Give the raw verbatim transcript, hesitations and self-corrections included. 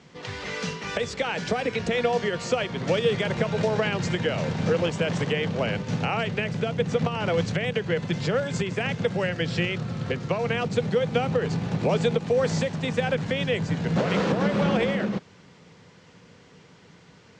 Hey, Scott, try to contain all of your excitement, will you? You got a couple more rounds to go, or at least that's the game plan. All right, next up, it's Amato. It's Vandergrift, the Jersey's activewear machine. Been throwing out some good numbers. Was in the four sixties out of Phoenix. He's been running very well here.